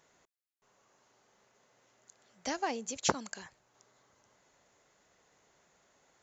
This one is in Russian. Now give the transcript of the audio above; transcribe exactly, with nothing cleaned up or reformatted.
давай девчонка